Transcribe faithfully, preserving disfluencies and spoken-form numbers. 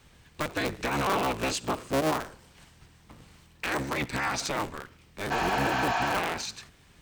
But they've done all of this before. Every Passover, they remembered the past.